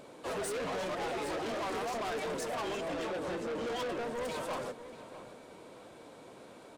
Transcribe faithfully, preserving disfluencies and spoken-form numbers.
Você não pode falar, você falou, entendeu? E outra, FIFA.